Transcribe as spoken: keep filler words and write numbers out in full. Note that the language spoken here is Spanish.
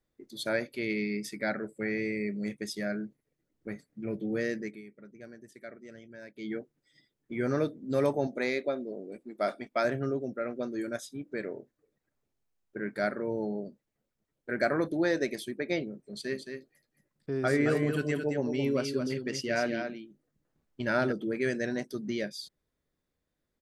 Y tú sabes que ese carro fue muy especial, pues lo tuve desde que prácticamente ese carro tiene la misma edad que yo. Y yo no lo, no lo compré cuando, pues, mi pa- mis padres no lo compraron cuando yo nací, pero, pero el carro, pero el carro lo tuve desde que soy pequeño. Entonces, eh, Sí, ha ha sí. vivido vivido mucho mucho tiempo tiempo conmigo, ha conmigo, sido ha muy sido muy especial especial y, y, y nada, y lo nada. tuve que vender en estos días.